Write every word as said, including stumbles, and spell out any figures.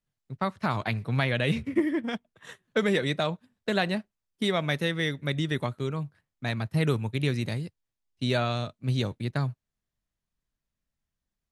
Phác thảo ảnh của mày ở đấy. Ơi mày hiểu ý tao. Tức là nhá, khi mà mày thay về mày đi về quá khứ đúng không? Mày mà thay đổi một cái điều gì đấy thì ờ, mày hiểu ý tao.